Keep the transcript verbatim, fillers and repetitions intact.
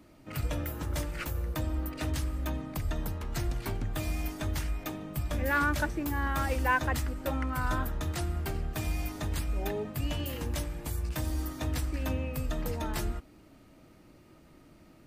Kailangan kasi nga ilakad ko itong uh, logi. Kasi kuhan.